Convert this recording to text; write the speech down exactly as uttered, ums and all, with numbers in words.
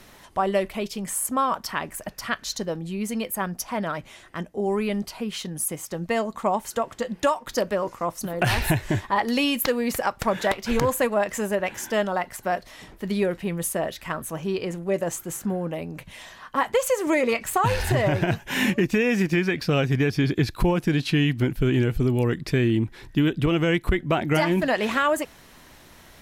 by locating smart tags attached to them using its antennae and orientation system. Bill Crofts, Doctor Doctor Bill Crofts, no less, uh, leads the WooSat project. He also works as an external expert for the European Research Council. He is with us this morning. Uh, this is really exciting. It is. It is exciting. Yes, it's, it's quite an achievement for you know for the Warwick team. Do you, do you want a very quick background? Definitely. How is it?